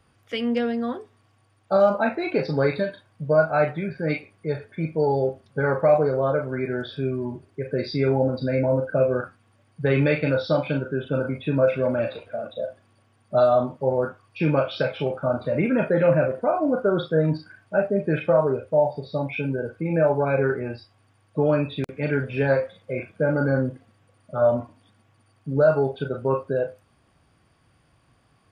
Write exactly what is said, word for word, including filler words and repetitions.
thing going on? Um, I think it's latent, but I do think if people, there are probably a lot of readers who, if they see a woman's name on the cover, they make an assumption that there's going to be too much romantic content um, or too much sexual content. Even if they don't have a problem with those things, I think there's probably a false assumption that a female writer is going to interject a feminine um, level to the book that